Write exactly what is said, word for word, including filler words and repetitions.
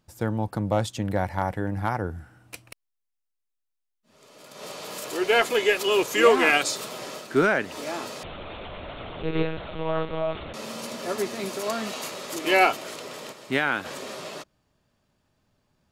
Thermal combustion got hotter and hotter. We're definitely getting a little fuel yeah. gas. Good. Yeah. Everything's orange. Yeah. Yeah.